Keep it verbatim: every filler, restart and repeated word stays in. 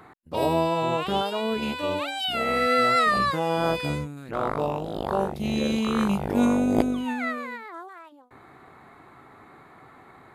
ボーカロイド計画ラボを聞く